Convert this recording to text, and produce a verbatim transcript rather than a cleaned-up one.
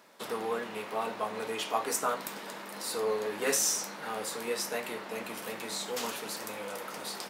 the world, Nepal, Bangladesh, Pakistan. So yes, uh, so yes, thank you, thank you, thank you so much for sending it across.